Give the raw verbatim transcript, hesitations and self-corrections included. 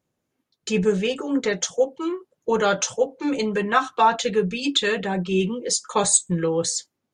Die Bewegung der Truppen oder Truppen in benachbarte Gebiete dagegen ist kostenlos.